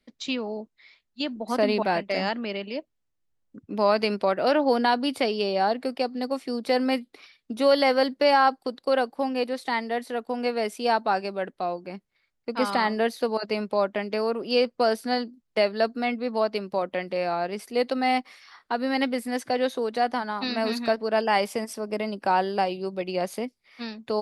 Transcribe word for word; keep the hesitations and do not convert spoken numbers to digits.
अच्छी हो। ये बहुत सही इंपॉर्टेंट बात है है। यार मेरे लिए। बहुत इम्पोर्टेंट और होना भी चाहिए यार, क्योंकि अपने को फ्यूचर में जो लेवल पे आप खुद को रखोगे, जो स्टैंडर्ड्स रखोगे, वैसे ही आप आगे बढ़ पाओगे। क्योंकि हाँ। स्टैंडर्ड्स तो बहुत इम्पोर्टेंट है, और ये पर्सनल डेवलपमेंट भी बहुत इम्पोर्टेंट है यार। इसलिए तो मैं अभी मैंने बिजनेस का जो सोचा था ना, हम्म मैं हम्म उसका हम्म पूरा लाइसेंस वगैरह निकाल लाई हूँ बढ़िया से। हम्म। तो